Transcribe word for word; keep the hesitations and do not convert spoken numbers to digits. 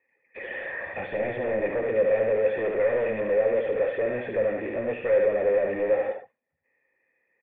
Asimismo, indicó que el aparato había sido probado en innumerables ocasiones, garantizando su operabilidad.